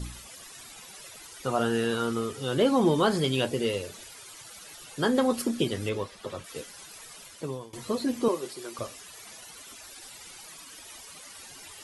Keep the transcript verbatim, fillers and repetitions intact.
だからね、あの、レゴもマジで苦手で、何でも作ってんじゃん、レゴとかって。でも、そうすると別になんか、